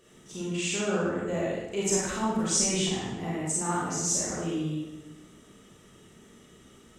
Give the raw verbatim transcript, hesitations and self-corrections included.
making sure that it's a conversation and it's not necessarily